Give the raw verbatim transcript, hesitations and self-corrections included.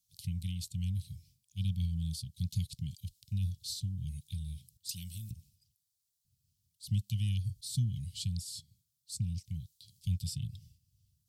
från gris till människa. Ja, då behöver man alltså kontakt med öppna sår eller slemhinnor. Smitta via sår känns snällt mot fantasin.